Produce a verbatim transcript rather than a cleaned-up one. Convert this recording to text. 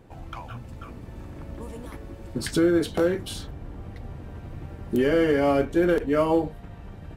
Let's do this, peeps. Yeah, I did it, yo.